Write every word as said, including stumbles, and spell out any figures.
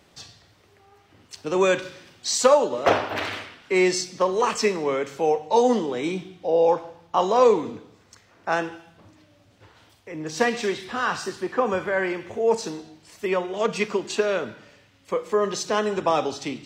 Now, the word sola is the Latin word for only or alone. And in the centuries past, it's become a very important theological term for, for understanding the Bible's teaching.